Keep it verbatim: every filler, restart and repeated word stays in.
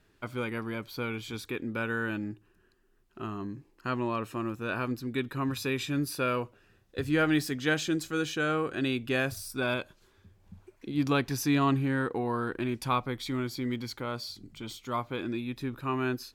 I feel like every episode is just getting better and um, having a lot of fun with it, having some good conversations. So if you have any suggestions for the show, any guests that you'd like to see on here, or any topics you want to see me discuss, just drop it in the YouTube comments.